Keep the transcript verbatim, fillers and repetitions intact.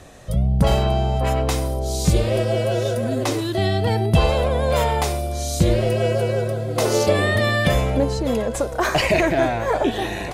没训练做的。